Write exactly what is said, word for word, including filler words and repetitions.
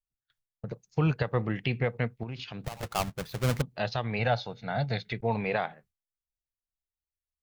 मतलब full capability पे अपने पूरी क्षमता पे काम कर सके, मतलब ऐसा मेरा सोचना है, दृष्टिकोण मेरा है।